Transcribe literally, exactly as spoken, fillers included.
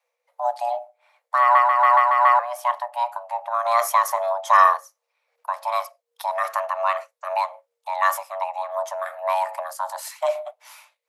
útil para la, la, la, la, la, la. Es cierto que con criptomonedas se hacen muchas cuestiones que no están tan buenas también, que lo hace gente que tiene muchos más medios que nosotros.